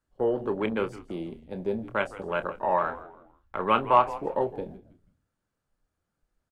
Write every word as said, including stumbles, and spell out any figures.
Hold the Windows key and then press the letter R. A run box will open.